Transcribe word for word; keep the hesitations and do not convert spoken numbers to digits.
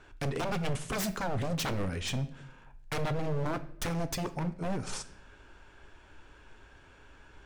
and ending in physical regeneration and an immortality on earth.